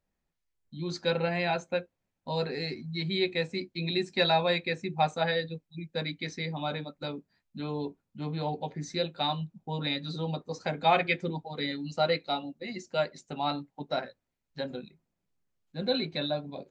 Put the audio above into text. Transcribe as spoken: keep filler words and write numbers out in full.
Use कर रहे हैं आज तक। और ए, यही एक ऐसी, इंग्लिश के अलावा एक ऐसी भाषा है जो पूरी तरीके से हमारे मतलब जो जो भी ऑफिशियल काम हो रहे हैं, जो जो मतलब सरकार के थ्रू हो रहे हैं, उन सारे कामों में इसका इस्तेमाल होता है जनरली। जनरली क्या, लगभग